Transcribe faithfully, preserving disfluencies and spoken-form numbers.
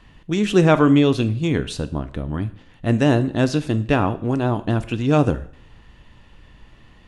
"We usually have our meals in here," said Montgomery, and then, as if in doubt, went out after the other.